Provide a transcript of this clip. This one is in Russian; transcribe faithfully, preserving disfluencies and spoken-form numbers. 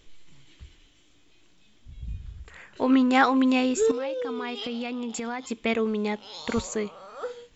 у меня у меня есть майка майка я не дела теперь у меня трусы